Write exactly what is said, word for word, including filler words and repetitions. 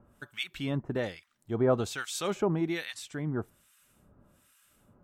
V P N today. You'll be able to surf social media and stream your